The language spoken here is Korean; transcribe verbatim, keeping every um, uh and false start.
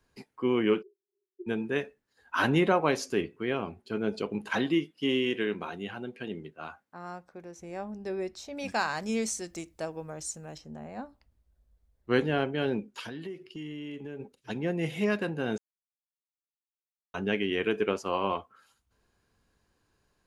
그 요 있는데 아니라고 할 수도 있고요. 저는 쪼금 달리기를 많이 하는 편입니다. 아 그러세요? 근데 왜 네. 취미가 아닐 수도 있다고 말씀하시나요? 왜냐하면 달리기는 당연히 해야 된다는 만약에 예를 들어서